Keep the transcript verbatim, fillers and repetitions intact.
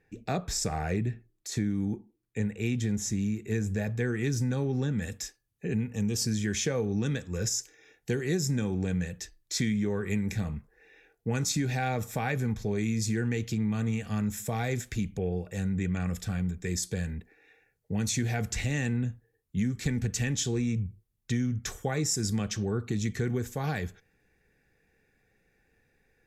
The upside to an agency is that there is no limit, and, and this is your show, Limitless. There is no limit to your income. Once you have five employees, you're making money on five people and the amount of time that they spend. Once you have ten, you can potentially do twice as much work as you could with five.